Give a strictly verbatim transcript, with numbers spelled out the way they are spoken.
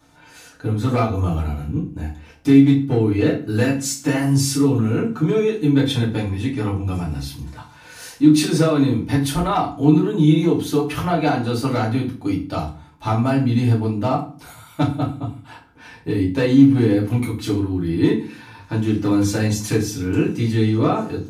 그러면서 락 음악을 하는 네. 데이빗 보위의 Let's Dance로 오늘 금요일 인백션의 백뮤직 여러분과 만났습니다. 육칠사오 님, 백천아, 오늘은 일이 없어 편하게 앉아서 라디오 듣고 있다. 반말 미리 해본다. 예, 이따 이 부에 본격적으로 우리 한 주일 동안 쌓인 스트레스를 디제이와